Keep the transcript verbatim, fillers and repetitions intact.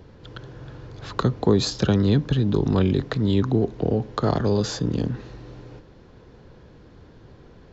в какой стране придумали книгу о карлсоне